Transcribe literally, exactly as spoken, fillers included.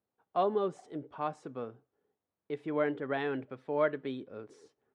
Almost impossible if you weren't around before the Beatles.